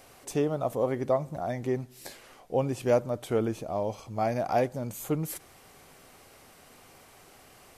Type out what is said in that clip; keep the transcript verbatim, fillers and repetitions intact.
Themen, auf eure Gedanken eingehen. Und ich werde natürlich auch meine eigenen fünf